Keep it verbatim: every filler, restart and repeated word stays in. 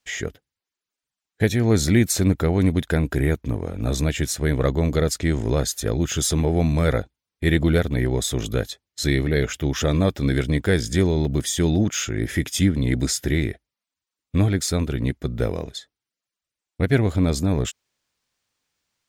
счет. Хотелось злиться на кого-нибудь конкретного, назначить своим врагом городские власти, а лучше самого мэра, и регулярно его осуждать, заявляя, что уж она-то наверняка сделала бы все лучше, эффективнее и быстрее. Но Александра не поддавалась. Во-первых, она знала,